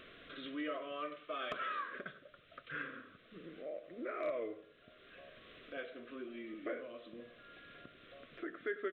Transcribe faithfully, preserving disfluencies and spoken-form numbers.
Because we are on fire. Well, no. That's completely but impossible. It's like six